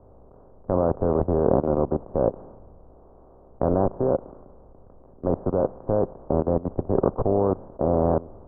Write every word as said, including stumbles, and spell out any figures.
come back over here, and then it'll be checked. And that's it. Make sure that's checked, and then you can hit record, and